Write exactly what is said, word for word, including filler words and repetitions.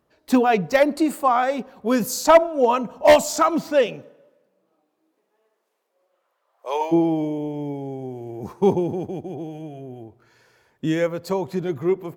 to identify with someone or something. Oh, you ever talked in a group of